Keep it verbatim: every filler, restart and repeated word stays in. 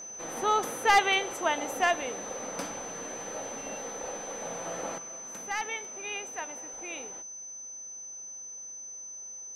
So seven twenty-seven. Seven three seventy-three.